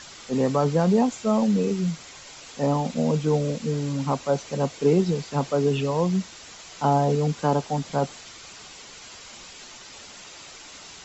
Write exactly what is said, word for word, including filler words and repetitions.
Ele é baseado em ação mesmo. É onde um, um rapaz que era preso, esse rapaz é jovem, aí um cara contrata